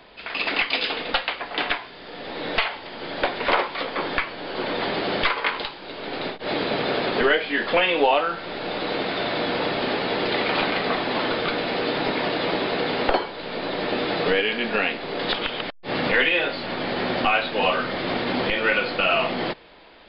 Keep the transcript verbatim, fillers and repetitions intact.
The rest of your cleaning water. Ready to drink. Here it is. Ice water. Henrietta style.